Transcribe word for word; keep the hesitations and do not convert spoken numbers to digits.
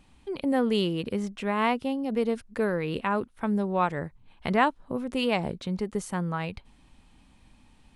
in the lead is dragging a bit of gurry out from the water and up over the edge into the sunlight.